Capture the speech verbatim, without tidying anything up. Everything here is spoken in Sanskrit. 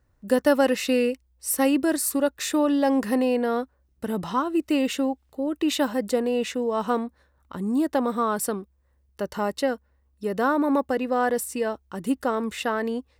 गतवर्षे सैबर्सुरक्षोल्लङ्घनेन प्रभावितेषु कोटिशः जनेषु अहम् अन्यतमः आसम्, तथा च यदा मम परिवारस्य अधिकांशानि